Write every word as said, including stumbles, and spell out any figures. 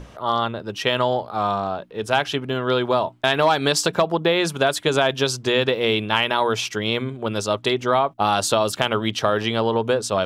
on the channel. Uh, it's actually been doing really well. And I know I missed a couple days, but that's because I just did a nine hour stream when this update dropped. Uh, so I was kind of recharging a little bit. So I